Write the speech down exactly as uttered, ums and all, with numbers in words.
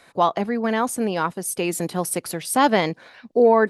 while everyone else in the office stays until six or seven, or